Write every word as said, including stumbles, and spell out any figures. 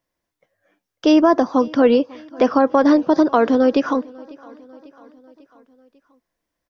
কেইবা দশক ধৰি দেশৰ প্ৰধান প্ৰধান অৰ্থনৈতিক সংস্থা